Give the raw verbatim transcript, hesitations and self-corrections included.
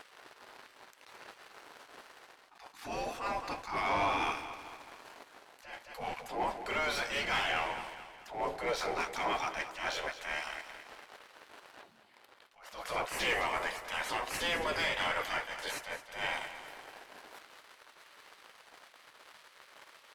後半とか結構トム・クルーズ以外のトム・クルーズの仲間ができ始めて、一つのチームができて、そのチームでいろいろ解決していって、